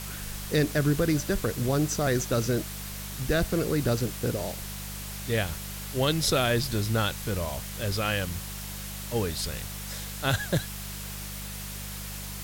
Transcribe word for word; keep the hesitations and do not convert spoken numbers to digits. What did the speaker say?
And everybody's different. One size doesn't, definitely doesn't fit all. Yeah. One size does not fit all, as I am always saying. Uh,